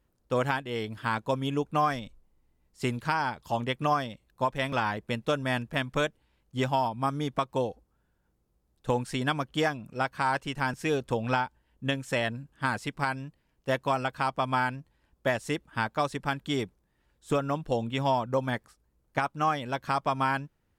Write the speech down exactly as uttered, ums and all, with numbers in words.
ตัวท่านเองหาก็มีลูกน้อยสินค้าของเด็กน้อยก็แพงหลายเป็นต้นแมนแพมเพิร์สยี่ห้อมัมมี่ปะโกถุงสีน้ำมะเกี้ยงราคาที่ทานซื้อถุงละ หนึ่งแสนห้าสิบพัน แต่ก่อนราคาประมาณแปดสิบถึงเก้าสิบพันกีบส่วนนมผงยี่ห้อโดแม็กซ์กับน้อยราคาประมาณ